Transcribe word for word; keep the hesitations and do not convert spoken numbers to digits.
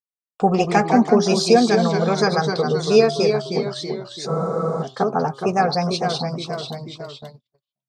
Publicà composicions en nombroses antologies i reculls, sobretot cap a la fi dels anys seixanta.